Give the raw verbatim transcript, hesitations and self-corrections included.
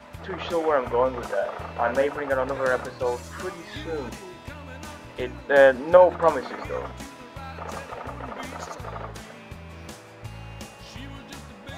Too sure where I'm going with that. I may bring out another episode pretty soon. It uh, no promises though.